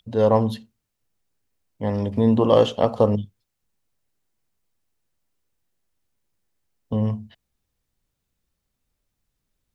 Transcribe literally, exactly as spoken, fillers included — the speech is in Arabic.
ده رمزي. يعني الاتنين دول أش- أكتر من. مم.